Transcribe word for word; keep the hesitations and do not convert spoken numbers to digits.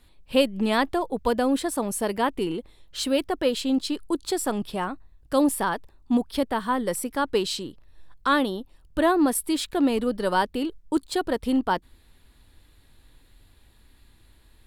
हे ज्ञात उपदंश संसर्गातील श्वेतपेशींची उच्च संख्या कंसात मुख्यतहा लसिका पेशी आणि प्रमस्तिष्कमेरू द्रवातील उच्च प्रथिनपातळ